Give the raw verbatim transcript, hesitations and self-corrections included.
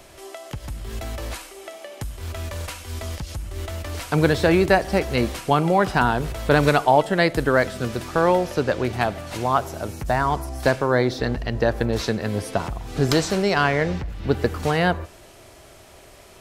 I'm going to show you that technique one more time, but I'm going to alternate the direction of the curl so that we have lots of bounce, separation, and definition in the style. Position the iron with the clamp